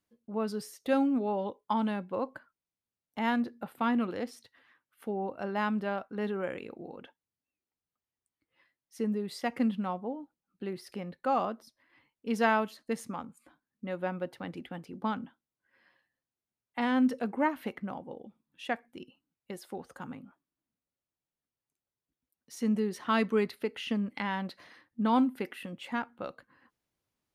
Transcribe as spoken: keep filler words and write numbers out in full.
was a Stonewall Honor book and a finalist for a Lambda Literary Award. Sindhu's second novel, Blue-Skinned Gods, is out this month, November twenty twenty-one. And a graphic novel, Shakti, is forthcoming. Sindhu's hybrid fiction and non-fiction chapbook,